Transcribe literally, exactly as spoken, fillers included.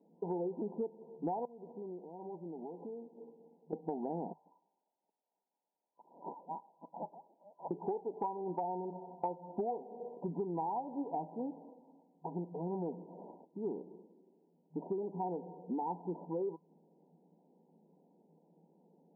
the relationship not only between the animals and the workers, but the land. The corporate farming environments are forced to deny the essence of an animal spirit, the same kind of master slavery